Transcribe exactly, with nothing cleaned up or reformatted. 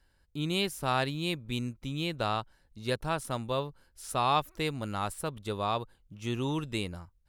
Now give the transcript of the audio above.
इ'नें सारियें विनतियें दा यथासंभव साफ ते मनासब जवाब जरूर देना।